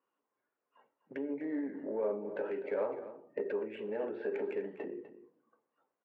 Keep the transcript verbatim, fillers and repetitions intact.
Bingu wa Mutharika est originaire de cette localité.